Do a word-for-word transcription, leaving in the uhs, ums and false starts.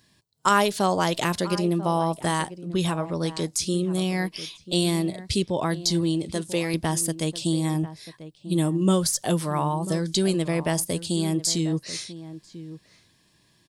I felt like after getting involved like that getting we have a really good team there, good team and there, people are and doing people the very best that they can, that they can. You know, most overall, most they're doing overall, the very best they can to, to